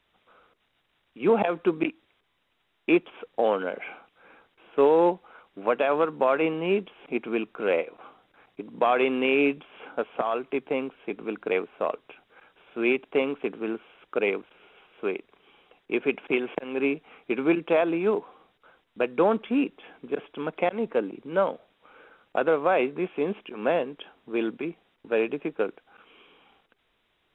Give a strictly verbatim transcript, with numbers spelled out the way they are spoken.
you have to be its owner. So whatever body needs, it will crave. If body needs salty things, it will crave salt. Sweet things, it will crave sweet. If it feels hungry, it will tell you, but don't eat, just mechanically. No. Otherwise, this instrument will be very difficult.